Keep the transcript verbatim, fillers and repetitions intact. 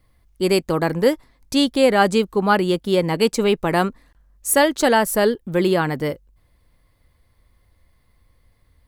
இதைத் தொடர்ந்து D. K. Rajiv Kumar இயக்கிய நகைச்சுவைப் படம் சல் சலா சல் வெளியானது.